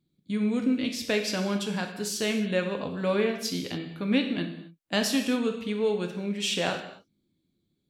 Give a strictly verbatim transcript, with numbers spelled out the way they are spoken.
You wouldn't expect someone to have the same level of loyalty and commitment as you do with people with whom you share